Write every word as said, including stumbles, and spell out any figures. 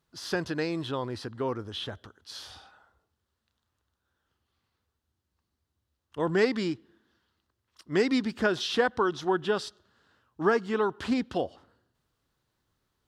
sent an angel and he said, go to the shepherds. Or maybe, maybe because shepherds were just regular people.